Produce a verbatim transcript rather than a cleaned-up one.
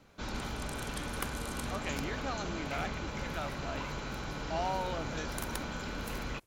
Okay, you're telling me that I can pick up, like, all of this